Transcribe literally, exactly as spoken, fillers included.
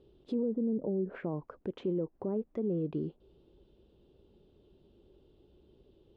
She was in an old frock, but she looked quite the lady.